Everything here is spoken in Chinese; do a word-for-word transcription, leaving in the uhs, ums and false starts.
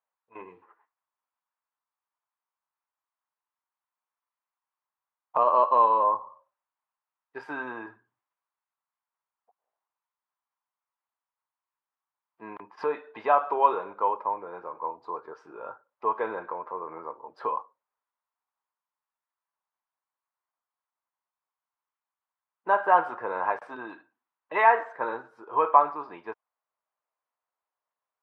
嗯。呃呃呃，就是嗯，所以比较多人沟通的那种工作就是了，多跟人沟通的那种工作。那这样子可能还是 A I 可能只会帮助你就